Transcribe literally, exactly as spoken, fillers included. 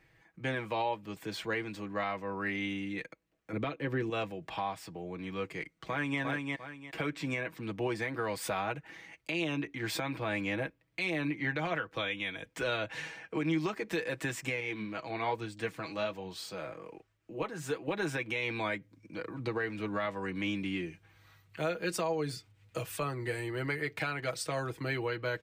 been involved with this Ravenswood rivalry at about every level possible when you look at playing in playing it, playing it, coaching in it from the boys and girls side, and your son playing in it, and your daughter playing in it. Uh, when you look at the, at this game on all those different levels, uh, what is it, what does a game like the Ravenswood rivalry mean to you? Uh, it's always a fun game. I mean, it kind of got started with me way back